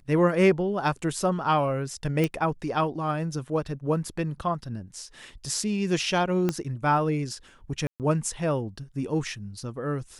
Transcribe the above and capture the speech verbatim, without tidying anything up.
They were able, after some hours, to make out the outlines of what had once been continents, to see the shadows in valleys which had once held the oceans of earth.